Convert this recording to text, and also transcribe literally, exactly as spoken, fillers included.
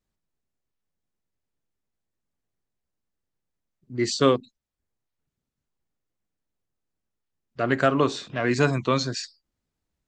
Listo. Dale, Carlos, me avisas entonces.